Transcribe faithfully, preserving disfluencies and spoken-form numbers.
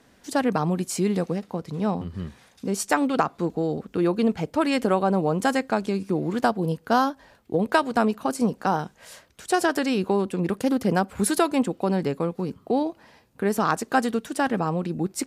투자를 마무리 지으려고 했거든요. 음흠. 근데 시장도 나쁘고 또 여기는 배터리에 들어가는 원자재 가격이 오르다 보니까 원가 부담이 커지니까 투자자들이 이거 좀 이렇게 해도 되나 보수적인 조건을 내걸고 있고 그래서 아직까지도 투자를 마무리 못 짓고